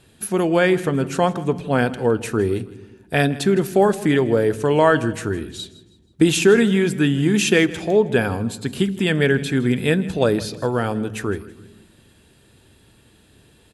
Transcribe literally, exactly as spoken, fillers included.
foot away from the trunk of the plant or tree, and two to four feet away for larger trees. Be sure to use the U-shaped hold downs to keep the emitter tubing in place around the tree.